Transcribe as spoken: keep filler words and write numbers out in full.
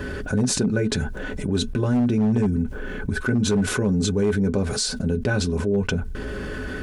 An instant later, it was blinding noon, with crimson fronds waving above us and a dazzle of water.